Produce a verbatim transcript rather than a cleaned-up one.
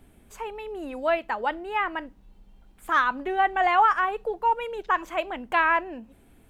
ใช่ไม่มีเว้ยแต่ว่าเนี่ยมันสามเดือนมาแล้วอะไอ้กูก็ไม่มีตังค์ใช้เหมือนกัน